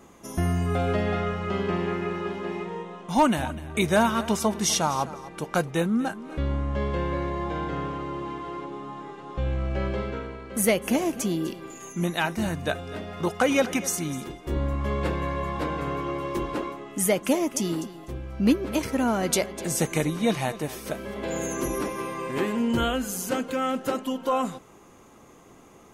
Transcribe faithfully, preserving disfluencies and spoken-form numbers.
هنا إذاعة صوت الشعب تقدم زكاتي، من إعداد رقية الكبسي. زكاتي من إخراج زكريا الهاتف. إن الزكاة تطهر